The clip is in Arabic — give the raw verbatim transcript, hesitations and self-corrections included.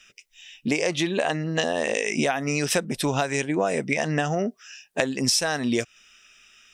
لأجل أن يعني يثبتوا هذه الرواية بأنه الإنسان اللي